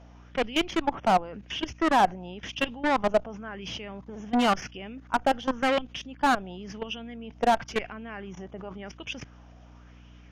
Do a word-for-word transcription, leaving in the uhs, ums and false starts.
Podjęciem uchwały wszyscy radni szczegółowo zapoznali się z wnioskiem, a także z załącznikami złożonymi w trakcie analizy tego wniosku przez